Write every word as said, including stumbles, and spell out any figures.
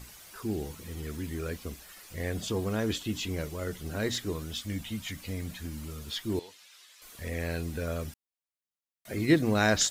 cool, and you really liked them. And so when I was teaching at Wyerton High School, this new teacher came to uh, the school, and uh, he didn't last